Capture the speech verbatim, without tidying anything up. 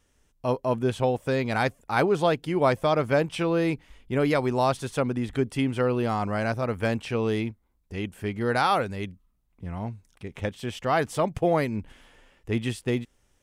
of, of this whole thing. And I I was like you. I thought eventually, you know, yeah, we lost to some of these good teams early on, right? I thought eventually they'd figure it out and they'd, you know, get catch their stride at some point. And they just they